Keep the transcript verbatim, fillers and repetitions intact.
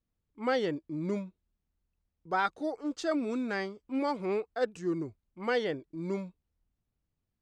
mayɛn num baako nkyɛmu nnan mmɔho aduonu mayɛn num